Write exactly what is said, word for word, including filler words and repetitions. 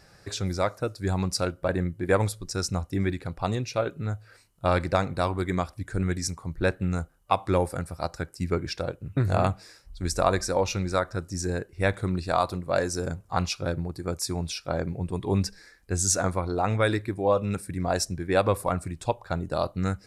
schon gesagt hat, wir haben uns halt bei dem Bewerbungsprozess, nachdem wir die Kampagnen schalten, äh, Gedanken darüber gemacht, wie können wir diesen kompletten Ablauf einfach attraktiver gestalten. Mhm. Ja, so wie es der Alex ja auch schon gesagt hat, diese herkömmliche Art und Weise, Anschreiben, Motivationsschreiben und, und, und, das ist einfach langweilig geworden für die meisten Bewerber, vor allem für die Top-Kandidaten.